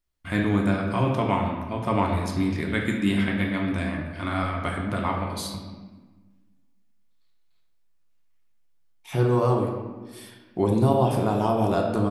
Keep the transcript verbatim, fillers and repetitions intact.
حلو ده. اه طبعا، اه طبعا يا زميلي، الراكت دي حاجة جامدة يعني، انا بحب العبها اصلا. حلو قوي. وننوع في الالعاب على قد ما